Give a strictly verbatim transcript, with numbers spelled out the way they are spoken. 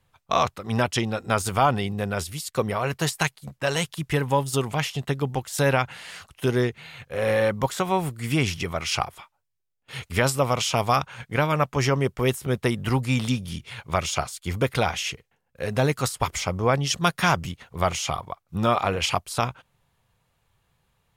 o, tam inaczej na, nazwany, inne nazwisko miał, ale to jest taki daleki pierwowzór właśnie tego boksera, który e, boksował w Gwieździe Warszawa. Gwiazda Warszawa grała na poziomie, powiedzmy, tej drugiej ligi warszawskiej, w B-klasie. E, daleko słabsza była niż Maccabi Warszawa. No, ale Szapsa